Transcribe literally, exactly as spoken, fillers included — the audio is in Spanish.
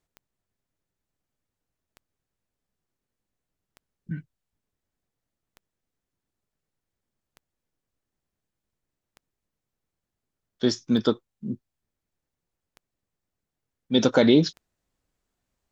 Pues me, to- me tocaría